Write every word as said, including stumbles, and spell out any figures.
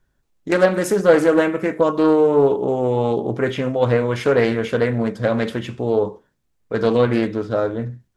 E eu lembro desses dois. Eu lembro que quando o, o Pretinho morreu, eu chorei. Eu chorei muito. Realmente foi tipo. Foi dolorido, sabe?